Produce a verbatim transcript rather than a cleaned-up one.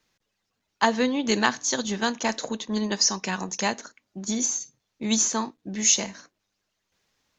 Avenue des Martyrs du vingt-quatre août mille neuf cent quarante-quatre, dix, huit cents Buchères